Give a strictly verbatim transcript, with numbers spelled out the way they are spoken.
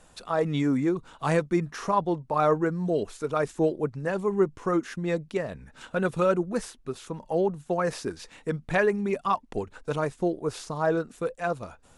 I knew you. I have been troubled by a remorse that I thought would never reproach me again, and have heard whispers from old voices, impelling me upward, that I thought were silent for ever.